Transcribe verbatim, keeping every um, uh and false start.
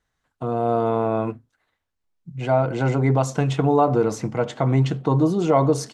Ah, já, já joguei bastante emulador, assim, praticamente todos os jogos